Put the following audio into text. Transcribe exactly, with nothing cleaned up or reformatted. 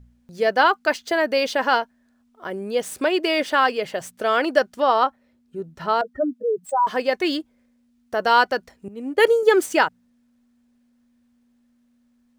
यदा कश्चन देशः अन्यस्मै देशाय शस्त्राणि दत्त्वा युद्धार्थं प्रोत्साहयति तदा तत् निन्दनीयं स्यात्।